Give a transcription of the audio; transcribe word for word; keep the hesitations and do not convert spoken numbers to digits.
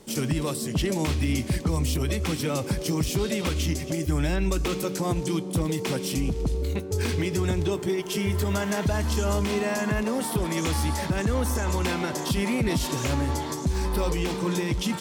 شدی واسه کی مردی گم شدی کجا جور شدی با کی میدونن با دوتا کام دود تو میپاچی میدونن دو پیکی تو من نه بچه ها میرن هنوز تو میواسی هنوز همونم من شیرین عشق همه تا بیان کل اکیپ